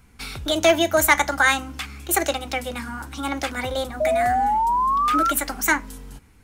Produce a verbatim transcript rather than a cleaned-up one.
Gi-interview ko sa katong kuan. Kisa ba tinag-interview na ho? Hinga naman itong Marilyn o ganang... Ambot kinsa itong usa.